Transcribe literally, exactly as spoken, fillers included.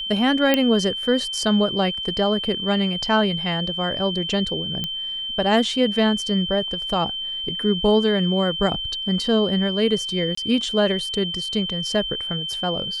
The handwriting was at first somewhat like the delicate running Italian hand of our elder gentlewomen, but as she advanced in breadth of thought, it grew bolder and more abrupt, until, in her latest years, each letter stood distinct and separate from its fellows.